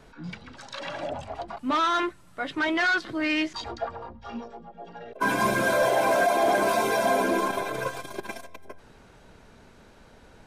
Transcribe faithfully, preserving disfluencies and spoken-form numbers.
Mom, brush my nose, please.